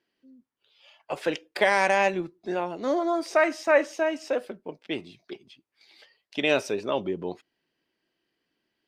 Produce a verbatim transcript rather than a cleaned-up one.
Aí eu falei, caralho. Ela, não, não, sai, sai, sai, sai. Eu falei, pô, perdi, perdi. Crianças, não bebam.